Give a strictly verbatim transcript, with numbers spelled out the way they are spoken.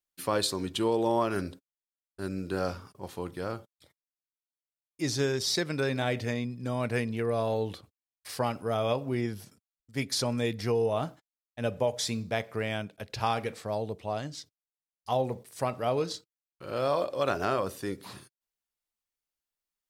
face on my jawline and and uh, off I'd go. Is a seventeen, eighteen, nineteen-year-old front rower with Vicks on their jaw and a boxing background a target for older players, older front rowers? Uh, I don't know. I think